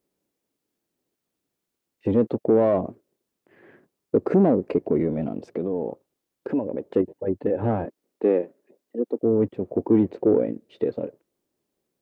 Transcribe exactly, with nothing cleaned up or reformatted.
知床は、熊が結構有名なんですけど、熊がめっちゃいっぱいいてはい。で、知床一応国立公園に指定され